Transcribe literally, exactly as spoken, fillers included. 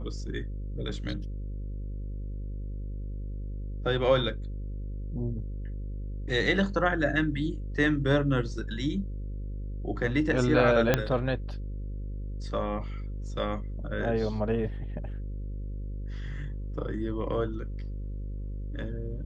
بس ايه بلاش منه. طيب اقول لك ايه الاختراع اللي قام بيه تيم بيرنرز لي وكان ليه ال- تأثير على ال... الانترنت. صح صح ايوه، عايش. امال ايه؟ طيب اقول لك آه،